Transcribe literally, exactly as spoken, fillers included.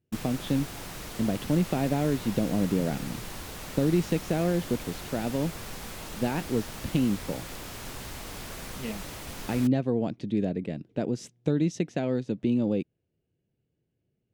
function, and by twenty-five hours, you don't want to be around me. thirty-six hours, which was travel, that was painful. Yeah. I never want to do that again. That was thirty-six hours of being awake.